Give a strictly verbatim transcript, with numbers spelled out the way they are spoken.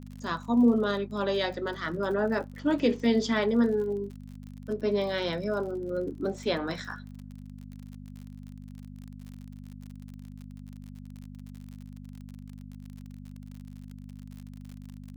ศึกษาข้อมูลมาพอเลยอยากจะมาถามพี่วันว่าแบบธุรกิจแฟรนไชส์นี่มันมันเป็นยังไงอะพี่วันมันมันมันเสี่ยงไหมคะ